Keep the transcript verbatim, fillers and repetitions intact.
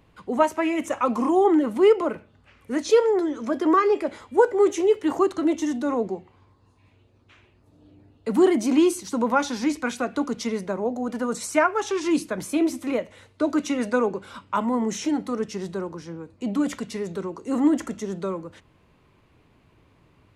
У вас появится огромный выбор. Зачем в это маленькое... Вот мой ученик приходит ко мне через дорогу. Вы родились, чтобы ваша жизнь прошла только через дорогу. Вот это вот вся ваша жизнь, там семьдесят лет, только через дорогу. А мой мужчина тоже через дорогу живет. И дочка через дорогу, и внучка через дорогу.